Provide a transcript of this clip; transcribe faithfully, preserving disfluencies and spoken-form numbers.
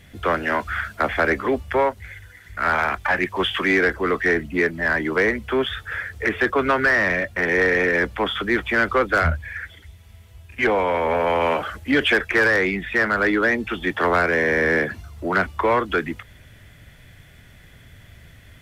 Antonio a fare gruppo, a, a ricostruire quello che è il D N A Juventus, e secondo me eh, posso dirti una cosa, io, io cercherei insieme alla Juventus di trovare un accordo e di